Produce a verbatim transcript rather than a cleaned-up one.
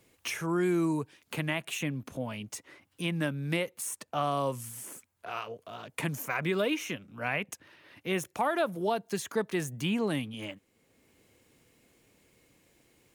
true connection point in the midst of uh, uh, confabulation, right? Is part of what the script is dealing in.